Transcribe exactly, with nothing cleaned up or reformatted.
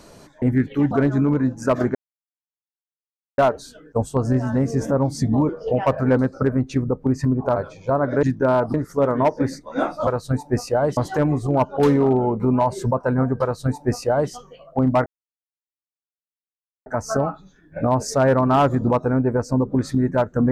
Em virtude do grande número de desabrigados, então suas residências estarão seguras com o patrulhamento preventivo da Polícia Militar. Já na grande da de Florianópolis, operações especiais, nós temos um apoio do nosso batalhão de operações especiais com embarcação. Nossa aeronave do batalhão de aviação da Polícia Militar também